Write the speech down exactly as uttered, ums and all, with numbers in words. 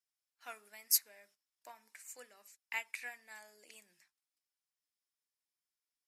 Her veins were pumped full of adrenaline.